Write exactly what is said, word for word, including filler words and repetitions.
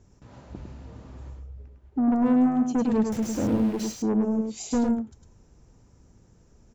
Мне неинтересно с вами беседовать. Все.